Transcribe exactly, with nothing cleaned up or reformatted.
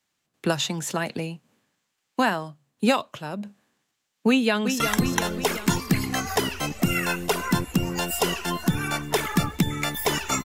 blushing slightly. Well, yacht club. We young... We young, we young, we young.